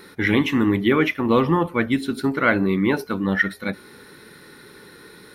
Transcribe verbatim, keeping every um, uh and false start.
Женщинам и девочкам должно отводиться центральное место в наших стратегиях.